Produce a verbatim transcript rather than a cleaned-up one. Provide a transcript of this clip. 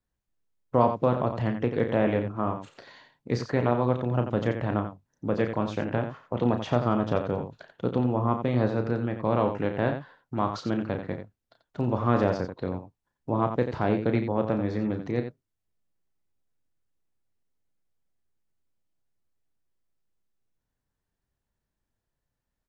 Proper authentic Italian, हाँ। इसके अलावा अगर तुम्हारा बजट है ना, बजट कॉन्स्टेंट है और तुम अच्छा खाना चाहते हो, तो तुम वहाँ पे हजरतगंज में एक और आउटलेट है, मार्क्समैन करके, तुम वहाँ जा सकते हो। वहाँ पे थाई करी बहुत अमेजिंग मिलती है।